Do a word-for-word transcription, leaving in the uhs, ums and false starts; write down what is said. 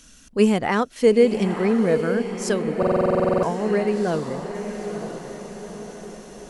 We had outfitted in Green River, so the weapons were already loaded.